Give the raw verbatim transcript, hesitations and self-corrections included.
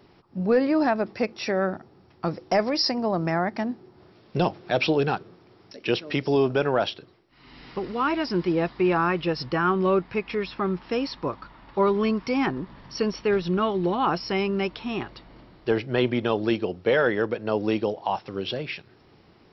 Will you have a picture of every single American? No, absolutely not. Just people who have been arrested. But why doesn't the F B I just download pictures from Facebook or LinkedIn, since there's no law saying they can't? There may be no legal barrier, but no legal authorization.